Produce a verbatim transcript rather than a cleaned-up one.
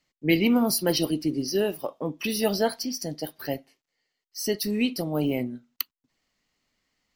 Mais l'immense majorité des œuvres ont plusieurs artistes interprètes, sept ou huit en moyenne.